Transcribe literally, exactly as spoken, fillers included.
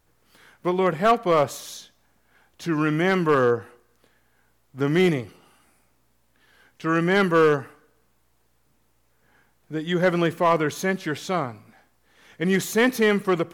But Lord, help us to remember the meaning, to remember that you, Heavenly Father, sent your Son, and you sent him for the